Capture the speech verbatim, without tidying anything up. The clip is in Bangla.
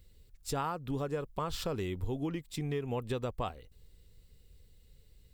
চা দুহাজার পাঁচ সালে ভৌগোলিক চিহ্নের মর্যাদা পায়।